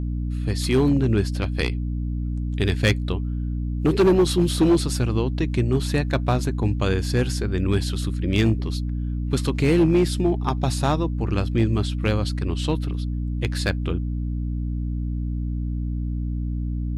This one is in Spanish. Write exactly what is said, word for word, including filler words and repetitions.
Confesión de nuestra fe. En efecto, no tenemos un sumo sacerdote que no sea capaz de compadecerse de nuestros sufrimientos, puesto que Él mismo ha pasado por las mismas pruebas que nosotros, excepto el